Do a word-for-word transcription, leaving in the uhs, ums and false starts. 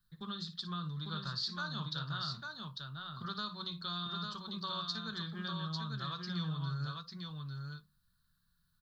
읽고는 싶지만 우리가 다 시간이 없잖아. 시간이 없잖아. 그러다 보니까 그러다 조금 보니까 더 책을 읽으려면 나 같은 경우는 나 같은 경우는